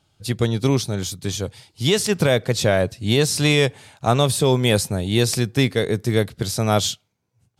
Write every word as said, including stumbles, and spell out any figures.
типа не трушно или что-то еще. Если трек качает, если оно все уместно, если ты, ты как персонаж